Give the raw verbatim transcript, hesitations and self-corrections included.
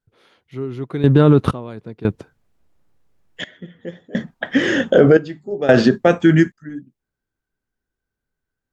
Je, je connais bien le travail, t'inquiète. Euh, bah, du coup, bah, j'ai pas tenu plus